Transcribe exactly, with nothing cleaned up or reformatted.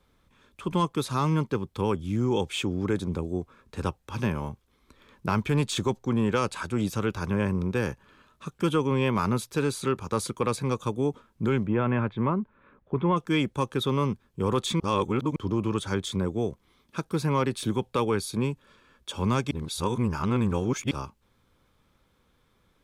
초등학교 사 학년 때부터 이유 없이 우울해진다고 대답하네요. 남편이 직업군인이라 자주 이사를 다녀야 했는데 학교 적응에 많은 스트레스를 받았을 거라 생각하고 늘 미안해하지만 고등학교에 입학해서는 여러 친구들과 두루두루 잘 지내고 학교 생활이 즐겁다고 했으니 전화기 썩이 나는 너우시다.